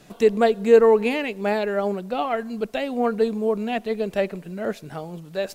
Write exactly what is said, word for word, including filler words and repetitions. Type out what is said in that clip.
They'd make good organic matter on a garden, but they want to do more than that. They're going to take them to nursing homes, but that's